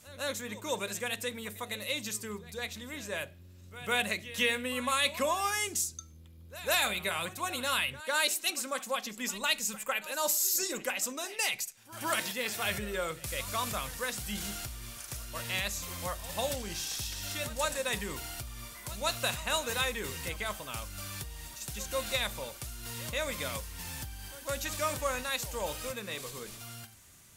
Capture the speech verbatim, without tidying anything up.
That looks really cool, but it's gonna take me a fucking ages to, to actually reach that. But uh, give me my coins! There we go, twenty-nine. Guys, thanks so much for watching. Please like and subscribe, and I'll see you guys on the next Project James five video. Okay, calm down. Press D or S or holy shit, what did I do? What the hell did I do? Okay, careful now. Just, just go careful. Here we go. We're just going for a nice stroll through the neighborhood.